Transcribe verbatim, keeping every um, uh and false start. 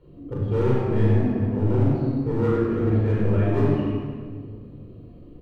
observe men, women, able to understand the language.